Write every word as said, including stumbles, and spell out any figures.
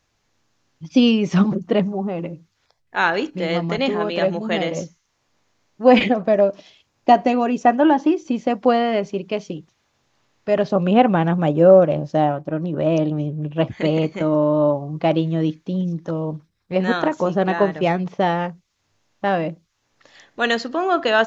Sí, somos tres mujeres. Ah, Mi viste, mamá tenés tuvo amigas tres mujeres. mujeres. Bueno, pero categorizándolo así, sí se puede decir que sí. Pero son mis hermanas mayores, o sea, otro nivel, mi mi respeto, un cariño distinto. Es No, otra sí, cosa, una claro. confianza, ¿sabes? Bueno, supongo que vas